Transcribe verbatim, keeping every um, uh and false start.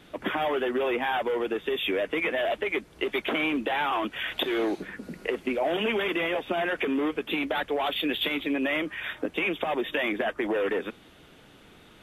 power they really have over this issue. I think it, I think it, if it came down to if the only way Daniel Snyder can move the team back to Washington is changing the name, the team's probably staying exactly where it is.